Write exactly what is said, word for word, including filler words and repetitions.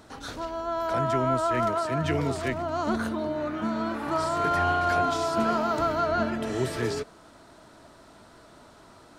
感情の制御、戦場の制御、全ては監視され統制され